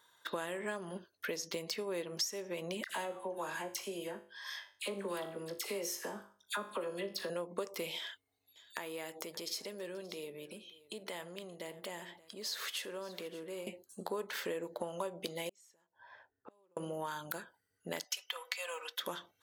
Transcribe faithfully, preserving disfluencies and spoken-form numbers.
twariramu Purezidenti Yoweri Museveni ariho owa hatiya, Edward Muteesa, Apollo Milton Obote ayategekire emirundi ebiri, Idi Amin Dada, Yusuf Kironde Lule, Godfrey Rukongwa Binaisa, Paulo Muwanga na Tito Okello Lutwa.